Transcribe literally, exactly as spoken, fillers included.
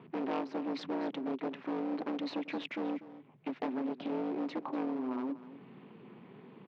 And also he swore to be good friend and to search us true, if ever he came into Cornwall.